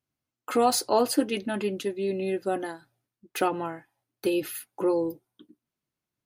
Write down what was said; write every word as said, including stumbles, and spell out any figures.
Cross also did not interview Nirvana drummer Dave Grohl.